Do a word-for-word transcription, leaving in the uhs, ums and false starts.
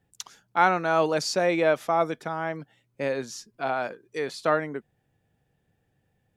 I don't know. Let's say uh, Father Time is uh, is starting to